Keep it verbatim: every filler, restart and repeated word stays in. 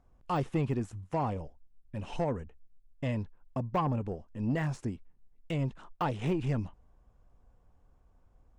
I think it is vile and horrid and abominable and nasty, and I hate him.